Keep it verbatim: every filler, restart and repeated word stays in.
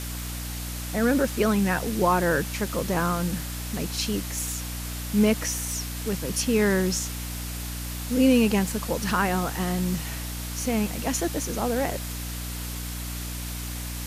I remember feeling that water trickle down my cheeks, mix with my tears, leaning against the cold tile and saying, I guess that this is all there is.